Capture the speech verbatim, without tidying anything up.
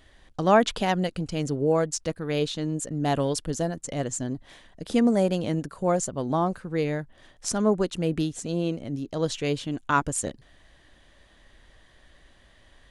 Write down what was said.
A large cabinet contains awards, decorations, and medals presented to Edison, accumulating in the course of a long career, some of which may be seen in the illustration opposite.